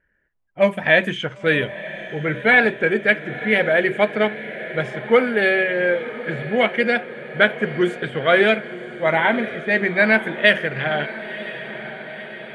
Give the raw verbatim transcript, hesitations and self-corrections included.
أو في حياتي الشخصية، وبالفعل ابتديت أكتب فيها بقى لي فترة، بس كل أسبوع كده باكتب جزء صغير، وأنا عامل حسابي إن أنا في الآخر ه